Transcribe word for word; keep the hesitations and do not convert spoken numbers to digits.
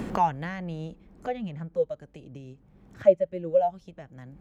ก่อนหน้านี้ก็ยังเห็นทำตัวปกติดีใครจะไปรู้ว่าเราเขาคิดแบบนั้น